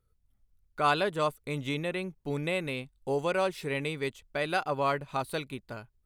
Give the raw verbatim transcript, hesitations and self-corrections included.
College of engineering Pune ਨੇ overall ਸ਼੍ਰੇਣੀ ਵਿੱਚ ਪਹਿਲਾ ਅਵਾਰਡ ਹਾਸਲ ਕੀਤਾ।